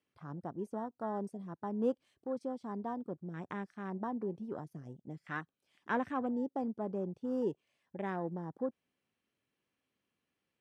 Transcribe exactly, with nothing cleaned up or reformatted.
ถามกับวิศวกรสถาปนิกผู้เชี่ยวชาญด้านกฎหมายอาคารบ้านเรือนที่อยู่อาศัยนะคะเอาละค่ะวันนี้เป็นประเด็นที่เรามาพูด